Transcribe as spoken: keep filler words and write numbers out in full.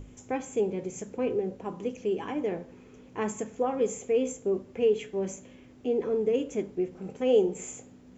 expressing their disappointment publicly either, as the florist's Facebook page was inundated with complaints.